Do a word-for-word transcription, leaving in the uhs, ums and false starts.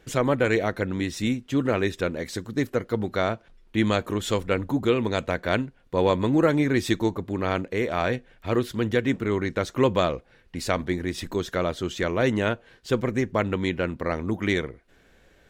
Sama dari akademisi, jurnalis, dan eksekutif terkemuka di Microsoft dan Google mengatakan bahwa mengurangi risiko kepunahan A I harus menjadi prioritas global, di samping risiko skala sosial lainnya seperti pandemi dan perang nuklir.